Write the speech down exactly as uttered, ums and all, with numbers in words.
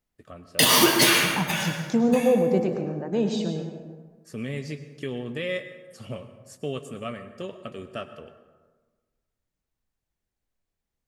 て感じだね。あ、実況の方も出てくるんだね、一緒に。そう名実況でそのスポーツの場面とあと歌と